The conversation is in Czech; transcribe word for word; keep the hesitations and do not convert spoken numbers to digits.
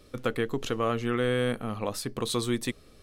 Tak jako převážily hlasy prosazující